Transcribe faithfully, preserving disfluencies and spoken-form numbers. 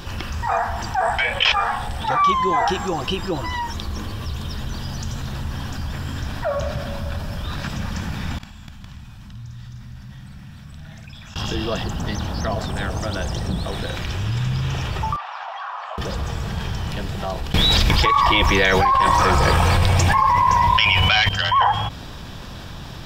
Go, keep going, keep going, keep going. So you like it crossing there in front of you. Okay. Comes the dog. Catch Campy there when he comes through there. He gets back right here.